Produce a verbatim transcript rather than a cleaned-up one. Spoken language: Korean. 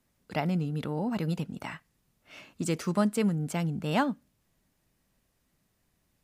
라는 의미로 활용이 됩니다. 이제 두 번째 문장인데요.